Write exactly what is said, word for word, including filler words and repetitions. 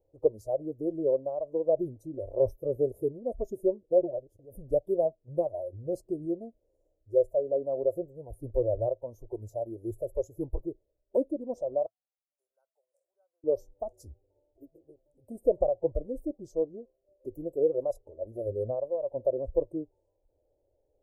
y comisario de Leonardo da Vinci, Los rostros del genio, una exposición permanente. En fin, ya queda nada, el mes que viene ya está ahí la inauguración, tenemos tiempo de hablar con su comisario de esta exposición, porque hoy queremos hablar de los Pacci. Cristian, para comprender este episodio, que tiene que ver además con la vida de Leonardo, ahora contaremos por qué,